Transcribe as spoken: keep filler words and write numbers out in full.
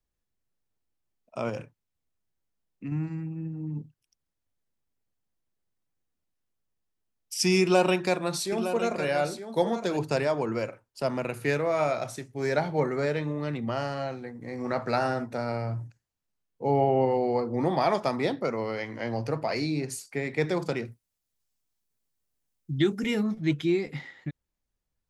A ver. mm, si la Si reencarnación la fuera real, reencarnación ¿cómo fuera te real, gustaría volver? O sea, me refiero a, a si pudieras volver en un animal, en, en una planta, o en un humano también, pero en, en otro país. ¿Qué, qué te gustaría? yo creo de que